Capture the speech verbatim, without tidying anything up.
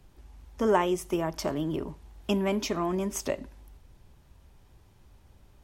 the lies they are telling you. Invent your own instead.